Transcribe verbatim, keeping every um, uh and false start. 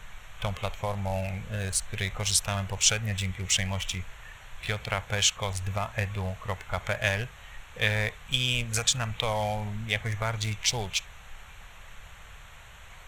tą platformą, z której korzystałem poprzednio, dzięki uprzejmości Piotra Peszko z dwa edu kropka pe el i zaczynam to jakoś bardziej czuć.